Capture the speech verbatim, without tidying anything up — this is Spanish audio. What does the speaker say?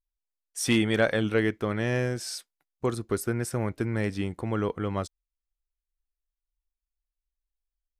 Sí, mira, el reggaetón es, por supuesto, en este momento en Medellín como lo, lo más